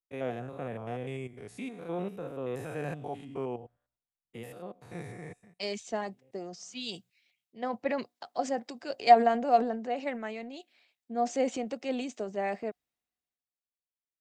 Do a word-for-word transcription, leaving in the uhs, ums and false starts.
eh, hablando con mi hermana y pues, sí, me gusta, pero esa era un poquito eso. Exacto, sí. No, pero, o sea, tú que hablando hablando de Hermione, no sé, siento que listo, o sea,